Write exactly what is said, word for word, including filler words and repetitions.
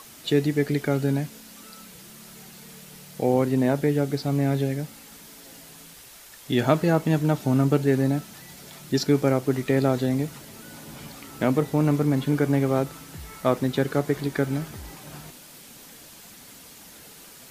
चेदी पे क्लिक कर देना है और ये नया पेज आपके सामने आ जाएगा। यहाँ पे आपने अपना फ़ोन नंबर दे देना है जिसके ऊपर आपको डिटेल आ जाएंगे। यहाँ पर फ़ोन नंबर मेंशन करने के बाद आपने चरखा पे क्लिक करना है।